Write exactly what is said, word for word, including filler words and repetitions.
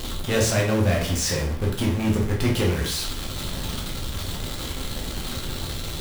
Yes, I know that, he said, but give me the particulars.